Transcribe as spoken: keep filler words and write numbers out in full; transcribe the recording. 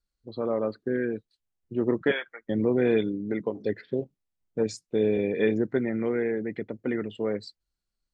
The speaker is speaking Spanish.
O sea, la verdad es que yo creo que dependiendo del, del contexto, este, es dependiendo de, de qué tan peligroso es.